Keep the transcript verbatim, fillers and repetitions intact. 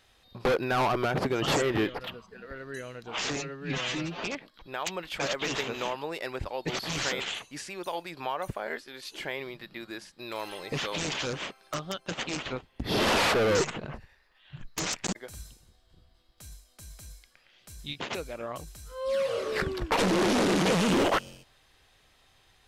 But now I'm actually gonna change it. Just get rid of Riona, just get rid of Riona. Here? Now I'm gonna try everything normally, and with all those train. You see, with all these modifiers, it just trained me to do this normally. So. Uh huh. Shut up. You still got it wrong.